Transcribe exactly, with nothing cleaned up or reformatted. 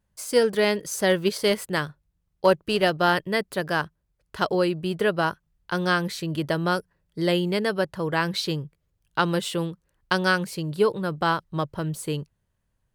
children ꯁꯔꯕꯤꯁꯦꯁꯅ ꯑꯣꯠꯄꯤꯔꯕ ꯅꯠꯇ꯭ꯔꯒ ꯊꯑꯣꯏꯕꯤꯗ꯭ꯔꯕ ꯑꯉꯥꯡꯁꯤꯡꯒꯤꯗꯃꯛ ꯂꯩꯅꯅꯕ ꯊꯧꯔꯥꯡꯁꯤꯡ ꯑꯃꯁꯨꯡ ꯑꯉꯥꯡꯁꯤꯡ ꯌꯣꯛꯅꯕ ꯃꯐꯝꯁꯤꯡ